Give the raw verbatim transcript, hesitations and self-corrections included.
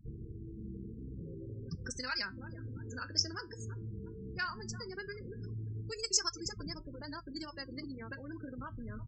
Kız seni var ya. Sana arkadaşların var mı kız? Ya ama cidden ya ben böyle... Bu yine bir şey hatırlayacak da ne bakıyor? Ben ne yaptım? Ne cevap verdim? Ne bileyim ya? Ben oyunumu kırdım. Ne yaptım ya?